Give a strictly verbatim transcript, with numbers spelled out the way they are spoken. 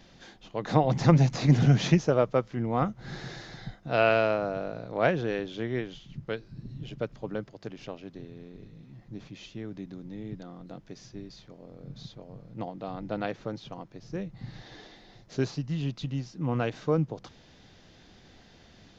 Je crois qu'en termes de technologie, ça va pas plus loin. Euh, ouais, j'ai j'ai- j'ai pas j'ai pas de problème pour télécharger des, des fichiers ou des données d'un d'un P C sur, euh, sur euh, non, d'un d'un iPhone sur un P C. Ceci dit, j'utilise mon iPhone pour